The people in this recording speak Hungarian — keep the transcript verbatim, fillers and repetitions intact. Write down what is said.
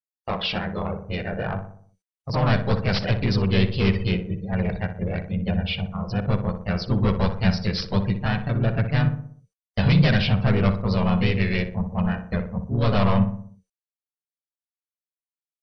tagsággal éred el. Az Online Podcast epizódjai két hétig elérhetőek ingyenesen az Apple Podcast, Google Podcast és Spotify felületeken, de ha ingyenesen feliratkozol a double-u double-u double-u pont online pont hu oldalon,